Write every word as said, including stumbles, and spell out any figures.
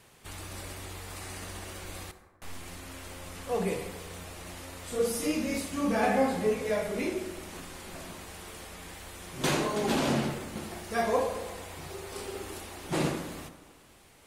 Okay, so see these two diagrams very carefully.